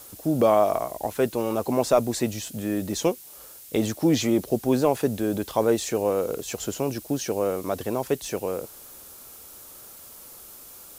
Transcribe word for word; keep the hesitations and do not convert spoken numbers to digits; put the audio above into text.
Du coup, bah, en fait, on a commencé à bosser du, de, des sons. Et du coup, je lui ai proposé en fait, de, de travailler sur, euh, sur ce son, du coup, sur euh, Madrena, en fait, sur... Euh,